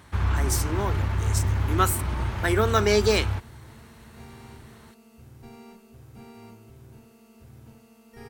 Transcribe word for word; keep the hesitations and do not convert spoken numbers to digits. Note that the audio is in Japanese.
配信を予定しております。まあ、いろんな名言